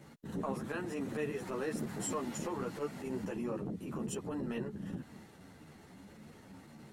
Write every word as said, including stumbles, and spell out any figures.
Els grans imperis de l'est són sobretot d'interior i, conseqüentment,